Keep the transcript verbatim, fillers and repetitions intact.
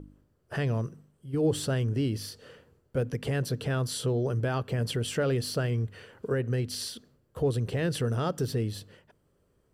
hang on, you're saying this, but the Cancer Council and Bowel Cancer Australia is saying red meat's causing cancer and heart disease.